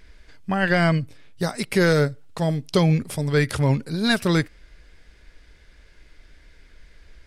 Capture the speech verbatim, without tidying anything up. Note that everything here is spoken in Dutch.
Maar uh, ja, ik uh, kwam Toon van de week gewoon letterlijk